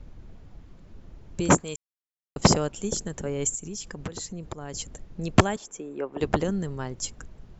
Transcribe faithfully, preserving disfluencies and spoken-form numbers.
песня все отлично, твоя истеричка больше не плачет. Не плачьте ее, влюбленный мальчик.